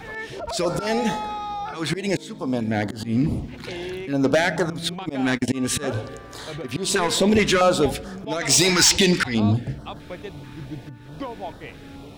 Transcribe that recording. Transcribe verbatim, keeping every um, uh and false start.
So then I was reading a Superman magazine, and in the back of the Superman magazine it said, if you sell so many jars of Noxzema skin cream,